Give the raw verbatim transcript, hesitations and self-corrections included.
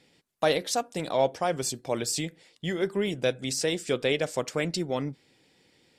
By accepting our privacy policy, you agree that we save your data for twenty-one